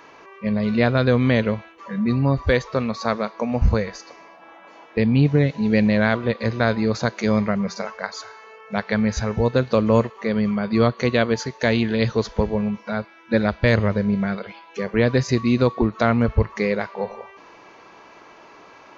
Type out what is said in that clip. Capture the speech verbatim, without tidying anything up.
En la Ilíada de Homero, el mismo Hefesto nos habla cómo fue esto. Temible y venerable es la diosa que honra nuestra casa, la que me salvó del dolor que me invadió aquella vez que caí lejos por voluntad de la perra de mi madre, que habría decidido ocultarme porque era cojo.